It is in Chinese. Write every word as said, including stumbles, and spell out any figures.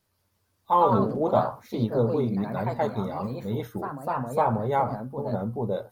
奥姆乌岛是一个位于南太平洋美属萨摩亚东南部的